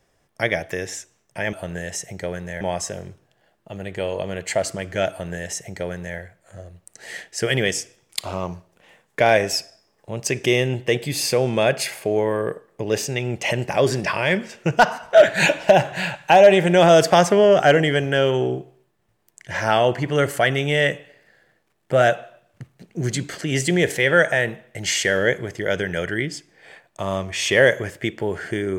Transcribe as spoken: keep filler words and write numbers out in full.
I got this. I am on this and go in there. I'm awesome. I'm going to go, I'm going to trust my gut on this and go in there. Um, so anyways, um, guys, once again, thank you so much for listening ten thousand times. I don't even know how that's possible. I don't even know how people are finding it, but would you please do me a favor and, and share it with your other notaries? Um, share it with people who